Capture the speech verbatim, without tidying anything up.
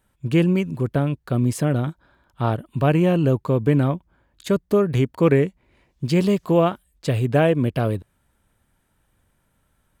ᱜᱮᱞᱢᱤᱛ ᱜᱚᱴᱟᱝ ᱠᱟᱹᱢᱤᱥᱟᱬᱟ ᱟᱨ ᱵᱟᱨᱭᱟ ᱞᱟᱹᱣᱠᱟᱹ ᱵᱮᱱᱟᱣ ᱪᱚᱛᱛᱚᱨ ᱰᱷᱤᱯ ᱠᱚᱨᱮ ᱡᱮᱞᱮ ᱠᱚᱣᱟᱜ ᱪᱟᱹᱦᱤᱫᱟᱭ ᱢᱮᱴᱟᱣ ᱮᱫᱟ ᱾